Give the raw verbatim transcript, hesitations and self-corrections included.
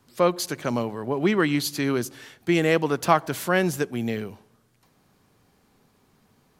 folks to come over. What we were used to is being able to talk to friends that we knew.